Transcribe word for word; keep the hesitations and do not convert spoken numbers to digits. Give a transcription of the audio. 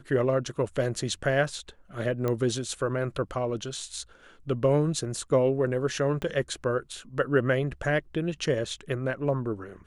Archaeological fancies passed. I had no visits from anthropologists. The bones and skull were never shown to experts, but remained packed in a chest in that lumber room.